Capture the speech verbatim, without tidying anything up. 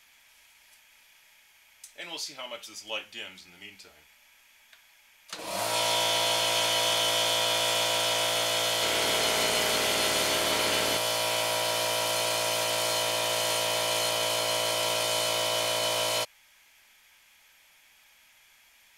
And we'll see how much this light dims in the meantime.